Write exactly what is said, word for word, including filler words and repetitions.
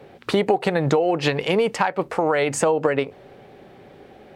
People can indulge in any type of parade celebrating